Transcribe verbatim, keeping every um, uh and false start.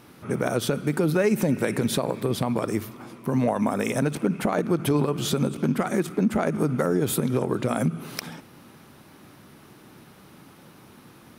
asset because they think they can sell it to somebody for more money. And it's been tried with tulips, and it's been tried, it's been tried with various things over time.